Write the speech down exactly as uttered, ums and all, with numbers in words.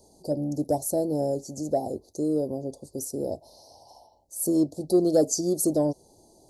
comme des personnes euh, qui disent bah écoutez, euh, moi je trouve que c'est, euh, c'est plutôt négatif, c'est dangereux.